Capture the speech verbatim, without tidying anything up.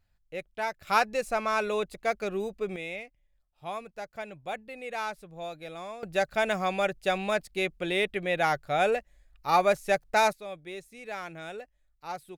एकटा खाद्य समालोचकक रूपमे हम तखन बड्ड निराश भऽ गेलहुँ जखन हमर चम्मचकेँ प्लेटमे राखल आवश्यकतासँ बेसी रान्हल आ सुखायल बुझायल।